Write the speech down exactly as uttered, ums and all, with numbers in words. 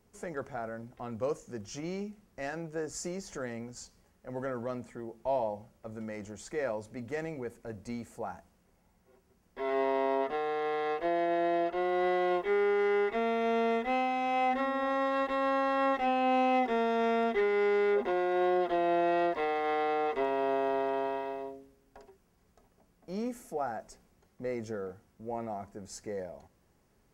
finger pattern on both the G and the C strings, and we're going to run through all of the major scales, beginning with a D flat. E flat major one octave scale.